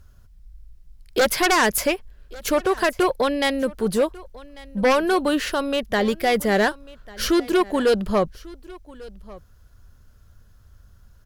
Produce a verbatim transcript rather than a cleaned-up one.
এছাড়া আছে ছোটখাটো অন্যান্য পুজো, বর্ণবৈষম্যের তালিকায় যারা শূদ্রকূলোদ্ভব।